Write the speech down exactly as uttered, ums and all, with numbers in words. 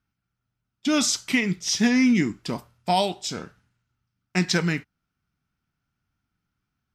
just continue to falter and to make